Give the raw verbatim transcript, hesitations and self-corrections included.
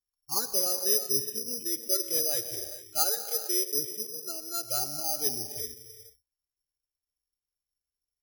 આ તળાવને ઓસુરુ લેક પણ કહેવાય છે, કારણ કે તે ઓસુરુ નામના ગામમાં આવેલું છે.